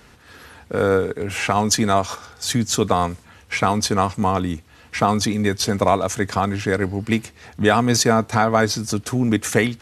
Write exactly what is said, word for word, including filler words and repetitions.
Äh, schauen Sie nach Südsudan, schauen Sie nach Mali, schauen Sie in die Zentralafrikanische Republik. Wir haben es ja teilweise zu tun mit Failed